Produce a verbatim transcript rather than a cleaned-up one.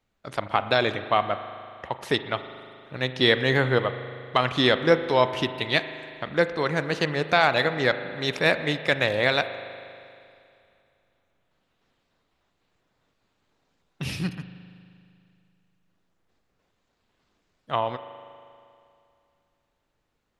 สัมผัสได้เลยถึงความแบบท็อกซิกเนาะในเกมนี่ก็คือแบบบางทีแบบเลือกตัวผิดอย่างเงี้ยแบบเลือกตัวที่มันไม่ใช่เมตาเนี่ยก็มีแบบมีแซะมีกระแหนกันละอ๋อ